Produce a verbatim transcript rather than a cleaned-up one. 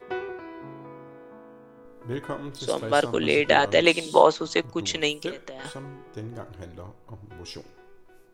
सोमवार को लेट आता है लेकिन बॉस उसे कुछ नहीं कहता है।